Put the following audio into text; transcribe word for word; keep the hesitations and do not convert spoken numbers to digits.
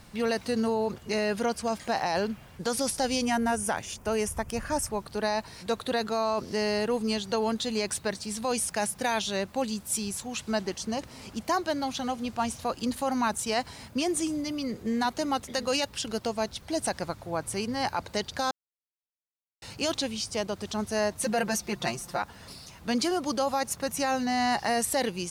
biuletynu wrocław kropka p l do zostawienia na zaś. To jest takie hasło, które, do którego również dołączyli eksperci z wojska, straży, policji, służb medycznych i tam będą, szanowni państwo, informacje między innymi na temat tego, jak przygotować plecak ewakuacyjny, apteczka i oczywiście dotyczące cyberbezpieczeństwa. Będziemy budować specjalny serwis